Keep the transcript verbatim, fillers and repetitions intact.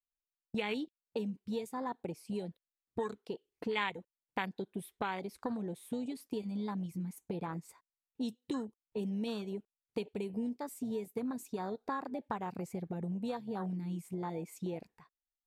Y ahí empieza la presión, porque, claro, tanto tus padres como los suyos tienen la misma esperanza. Y tú, en medio, te preguntas si es demasiado tarde para reservar un viaje a una isla desierta.